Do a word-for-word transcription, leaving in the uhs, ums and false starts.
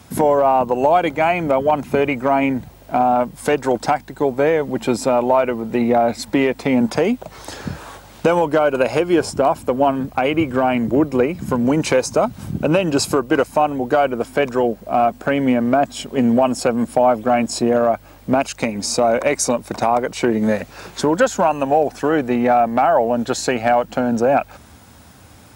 For uh, the lighter game, the one thirty grain uh, Federal Tactical there, which is uh, loaded with the uh, Spear T N T. Then we'll go to the heavier stuff, the one eighty grain Woodley from Winchester, and then just for a bit of fun we'll go to the Federal uh, Premium Match in one seventy-five grain Sierra Match Kings, so excellent for target shooting there. So we'll just run them all through the uh, Marrell and just see how it turns out.